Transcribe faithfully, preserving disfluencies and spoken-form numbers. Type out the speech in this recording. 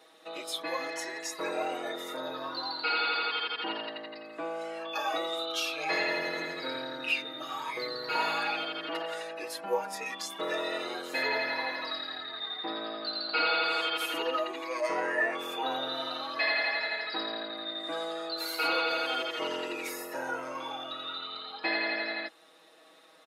It's what it's there for. I've changed my mind. It's what it's there for. Forever.